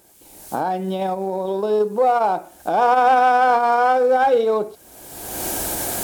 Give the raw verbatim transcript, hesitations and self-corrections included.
а не улыбаются.